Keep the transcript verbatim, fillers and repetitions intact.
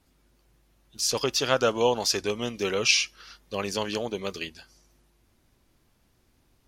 Il se retira d'abord dans ses domaines de Loches, dans les environs de Madrid.